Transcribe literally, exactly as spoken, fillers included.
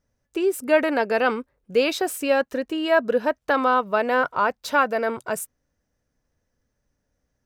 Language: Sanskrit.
छत्तीसगढ नगरं देशस्य तृतीय बृहत्तम वन आच्छादनम् अस्ति।